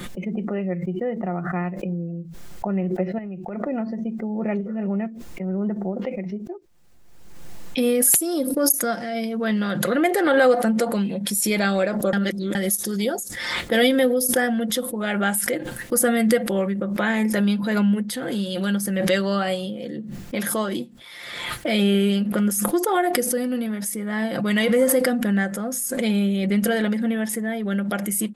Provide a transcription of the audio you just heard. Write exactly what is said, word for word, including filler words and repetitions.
ese tipo de ejercicio de trabajar eh, con el peso de mi cuerpo. Y no sé si tú realizas alguna, algún deporte, ejercicio. Eh, sí, justo. Eh, bueno, realmente no lo hago tanto como quisiera ahora por la medida de estudios, pero a mí me gusta mucho jugar básquet, justamente por mi papá, él también juega mucho y bueno, se me pegó ahí el, el hobby. Eh, cuando, justo ahora que estoy en la universidad, bueno, hay veces hay campeonatos eh, dentro de la misma universidad y bueno, participo